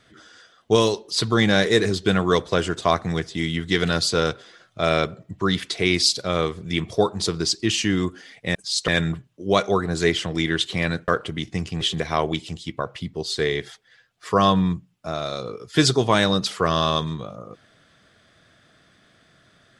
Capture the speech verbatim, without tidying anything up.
Well, Sabrina, it has been a real pleasure talking with you. You've given us a, a brief taste of the importance of this issue and, and what organizational leaders can start to be thinking into how we can keep our people safe from uh, physical violence, from uh,